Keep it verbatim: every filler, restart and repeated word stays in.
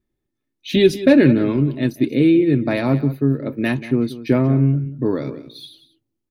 She is better known as the aide and biographer of naturalist John Burroughs.